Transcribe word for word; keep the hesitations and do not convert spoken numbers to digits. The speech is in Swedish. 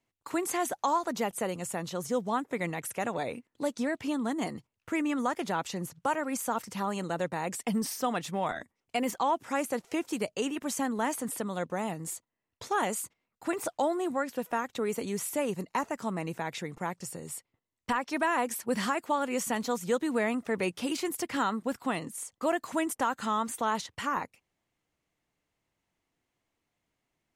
Quince has all the jet-setting essentials you'll want for your next getaway, like European linen, premium luggage options, buttery soft Italian leather bags, and so much more. And is all priced at fifty to eighty percent less than similar brands. Plus, Quince only works with factories that use safe and ethical manufacturing practices. Pack your bags with high-quality essentials you'll be wearing for vacations to come with Quince. Go to quince dot com slash pack